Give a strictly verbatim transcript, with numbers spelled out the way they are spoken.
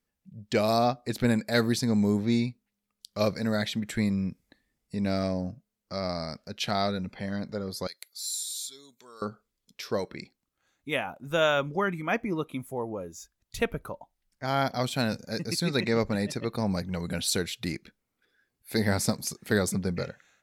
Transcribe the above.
duh. It's been in every single movie of interaction between, you know, uh, a child and a parent that it was like super tropey. Yeah. The word you might be looking for was typical. Uh, I was trying to, as soon as I gave up on atypical, I'm like, no, we're going to search deep. Figure out something, figure out something better.